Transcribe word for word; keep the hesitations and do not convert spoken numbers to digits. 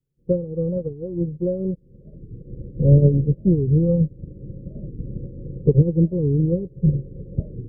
Found out another raised blade. Uh, you can see it here. It hasn't been yet.